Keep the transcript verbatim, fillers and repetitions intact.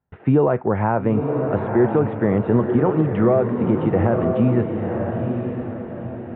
feel like we're having a spiritual experience. And look, you don't need drugs to get you to heaven. Jesus